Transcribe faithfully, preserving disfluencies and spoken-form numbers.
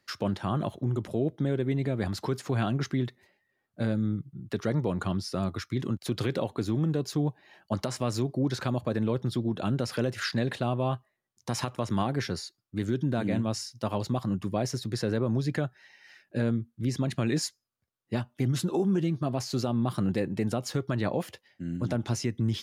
spontan, auch ungeprobt mehr oder weniger. Wir haben es kurz vorher angespielt. Ähm, der Dragonborn kam es da gespielt und zu dritt auch gesungen dazu. Und das war so gut, es kam auch bei den Leuten so gut an, dass relativ schnell klar war, das hat was Magisches. Wir würden da mhm. gern was daraus machen. Und du weißt es, du bist ja selber Musiker, ähm, wie es manchmal ist. Ja, wir müssen unbedingt mal was zusammen machen. Und der, den Satz hört man ja oft mhm. und dann passiert nichts.